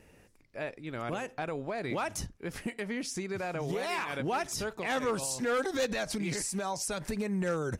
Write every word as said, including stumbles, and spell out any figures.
Uh, you know, at, what? A, at a wedding. What? If you're, if you're seated at a yeah, wedding at a what? Big circle Ever table, snurd of it? That's when you smell something and nerd.